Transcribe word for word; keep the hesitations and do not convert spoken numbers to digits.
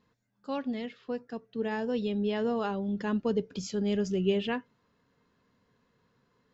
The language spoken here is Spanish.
Körner fue capturado y enviado a un campo de prisioneros de guerra.